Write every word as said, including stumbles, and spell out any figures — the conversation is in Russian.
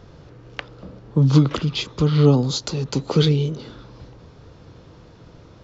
выключи пожалуйста эту хрень